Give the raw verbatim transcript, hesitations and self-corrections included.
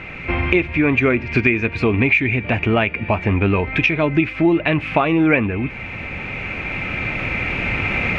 If you enjoyed today's episode, make sure you hit that like button below to check out the full and final render.